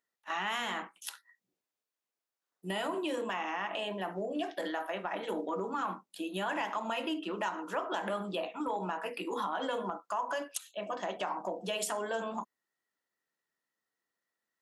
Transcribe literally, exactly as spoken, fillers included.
À, nếu như mà em là muốn nhất định là phải vải lụa, đúng không? Chị nhớ ra có mấy cái kiểu đầm rất là đơn giản luôn, mà cái kiểu hở lưng mà có cái em có thể chọn cột dây sau lưng hoặc